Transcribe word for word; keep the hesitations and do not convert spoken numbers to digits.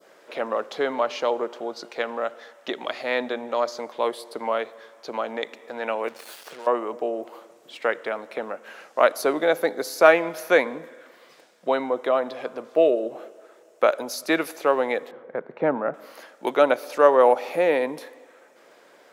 camera, I'd turn my shoulder towards the camera, get my hand in nice and close to my, to my neck, and then I would throw a ball straight down the camera, right? So we're going to think the same thing when we're going to hit the ball, but instead of throwing it at the camera, we're going to throw our hand